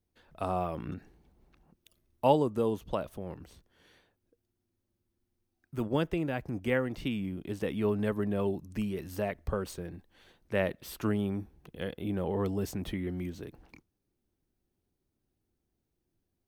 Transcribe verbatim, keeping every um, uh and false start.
um, all of those platforms. The one thing that I can guarantee you is that you'll never know the exact person that stream, uh, you know, or listen to your music.